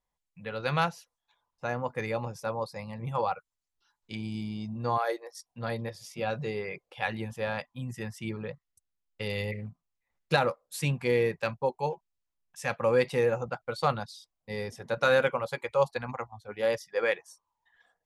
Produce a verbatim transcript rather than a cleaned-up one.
de los demás, sabemos que, digamos, estamos en el mismo barco y no hay, nes- no hay necesidad de que alguien sea insensible. Eh, claro, sin que tampoco se aproveche de las otras personas. Eh, se trata de reconocer que todos tenemos responsabilidades y deberes.